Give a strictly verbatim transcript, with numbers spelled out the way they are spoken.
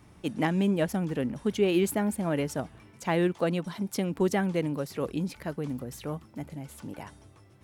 난민 여성들은 호주의 일상생활에서 자율권이 한층 보장되는 것으로 인식하고 있는 것으로 나타났습니다.